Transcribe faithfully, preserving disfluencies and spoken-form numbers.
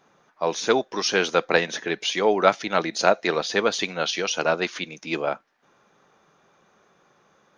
El seu procés de preinscripció haurà finalitzat i la seva assignació serà definitiva.